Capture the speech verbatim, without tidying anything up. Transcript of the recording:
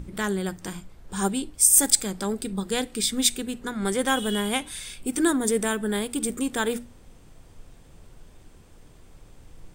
डालने लगता है। भाभी सच कहता हूँ कि बगैर किशमिश के भी इतना मज़ेदार बना है, इतना मज़ेदार बना है कि जितनी तारीफ